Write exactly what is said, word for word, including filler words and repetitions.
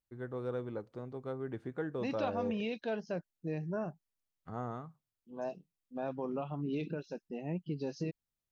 Ticket वगैरह भी लगते हैं तो काफी डिफिकल्ट नहीं होता तो है। हम ये कर सकते हैं ना। हाँ। मैं मैं बोल रहा हूँ हम ये कर सकते हैं कि जैसे